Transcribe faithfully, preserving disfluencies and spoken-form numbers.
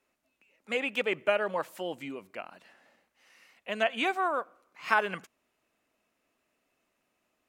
maybe give a better, more full view of God. And that you ever had an